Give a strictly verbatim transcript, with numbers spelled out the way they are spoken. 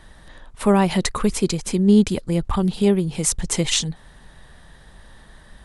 for I had quitted it immediately upon hearing his petition.